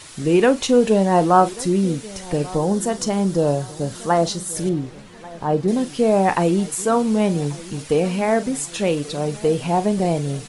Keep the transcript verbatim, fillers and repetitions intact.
Little children I love to eat, their bones are tender, their flesh is sweet. I do not care, I eat so many, if their hair be straight or if they haven't any.